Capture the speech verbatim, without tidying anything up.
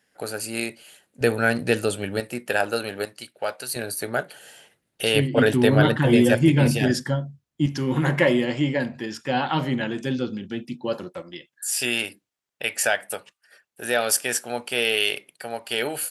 cosa así de un año, del dos mil veintitrés al dos mil veinticuatro, si no estoy mal, eh, Sí, por y el tuvo tema de la una inteligencia caída artificial. gigantesca, y tuvo una caída gigantesca a finales del dos mil veinticuatro también. Sí, exacto. Entonces digamos que es como que, como que, uff.